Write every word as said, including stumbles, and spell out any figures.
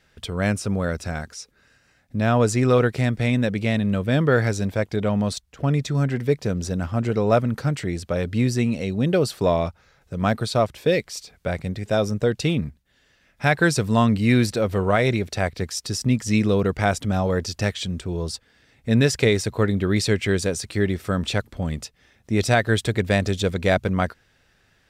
to ransomware attacks. Now, a Zloader campaign that began in November has infected almost twenty-two hundred victims in one hundred eleven countries by abusing a Windows flaw that Microsoft fixed back in two thousand thirteen. Hackers have long used a variety of tactics to sneak Zloader past malware detection tools. In this case, according to researchers at security firm Checkpoint, the attackers took advantage of a gap in Microsoft